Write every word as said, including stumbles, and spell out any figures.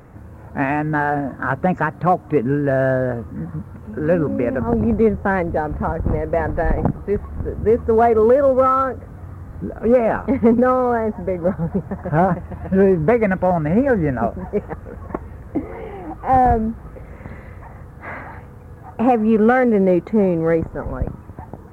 And uh, I think I talked it a uh, little bit. Oh, you did a fine job talking about that. Is this, this the way to Little Rock? Yeah. No, that's Big Rock. Huh? It's big enough on the hill, you know. Yeah. Um, have you learned a new tune recently?